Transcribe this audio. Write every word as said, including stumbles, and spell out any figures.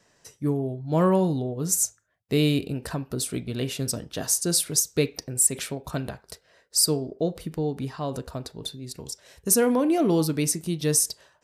Your moral laws, they encompass regulations on justice, respect, and sexual conduct. So all people will be held accountable to these laws. The ceremonial laws are basically just